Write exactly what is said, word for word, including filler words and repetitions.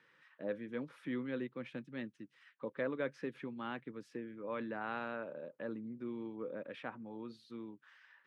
é viver um filme ali constantemente. Qualquer lugar que você filmar, que você olhar, é lindo, é charmoso.